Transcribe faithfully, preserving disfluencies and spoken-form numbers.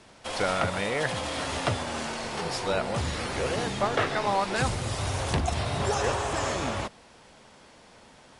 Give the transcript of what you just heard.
Time here. What's that one? Go ahead, partner. Come on now. Yep.